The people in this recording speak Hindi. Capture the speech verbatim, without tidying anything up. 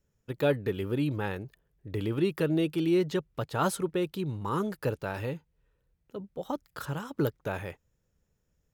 का डिलीवरी मैन डिलीवरी करने के लिए जब पचास रुपए की माँग करता है तब बहुत खराब लगता है।